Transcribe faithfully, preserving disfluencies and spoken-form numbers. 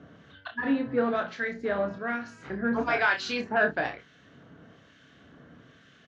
How do you feel about Tracee Ellis Ross and her? Oh my God, she's perfect.